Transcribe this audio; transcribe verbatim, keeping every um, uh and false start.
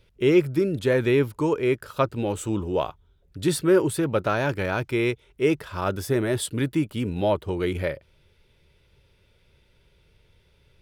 ایک دن جے دیو کو ایک خط موصول ہوا جس میں اسے بتایا گیا کہ ایک حادثے میں اسمرتی کی موت ہو گئی ہے۔